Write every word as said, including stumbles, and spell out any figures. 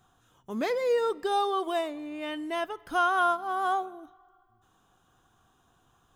Or maybe you'll go away and never call.